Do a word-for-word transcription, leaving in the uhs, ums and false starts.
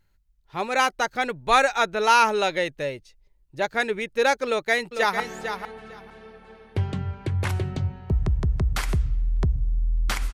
हमरा तखन बड़ अधलाह लगैत अछि जखन वितरक लोकनि चाह